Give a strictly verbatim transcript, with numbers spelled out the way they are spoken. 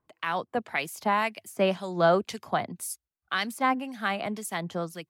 without the price tag, say hello to Quince. I'm snagging high-end essentials like